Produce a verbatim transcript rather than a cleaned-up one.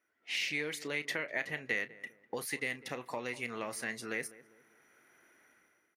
Shears later attended Occidental College in Los Angeles.